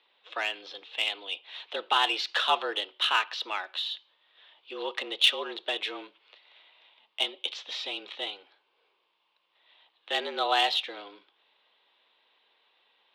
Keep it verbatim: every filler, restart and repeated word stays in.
friends and family, their bodies covered in pox marks. You look in the children's bedroom, and it's the same thing. Then in the last room,